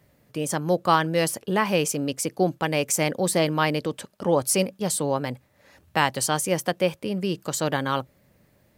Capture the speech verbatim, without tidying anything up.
Tiinsä mukaan myös läheisimmiksi kumppaneikseen usein mainitut Ruotsin ja Suomen. Päätös asiasta tehtiin viikko sodan alkuun.